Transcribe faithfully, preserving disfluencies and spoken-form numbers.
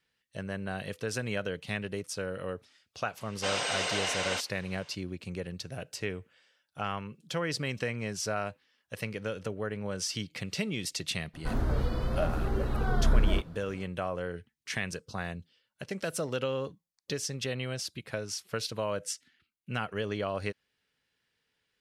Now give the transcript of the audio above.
And then uh, if there's any other candidates or, or platforms or ideas that are standing out to you, we can get into that too. Um, Tory's main thing is, uh, I think the, the wording was he continues to champion uh, twenty-eight billion dollars transit plan. I think that's a little disingenuous because, first of all, it's not really all his.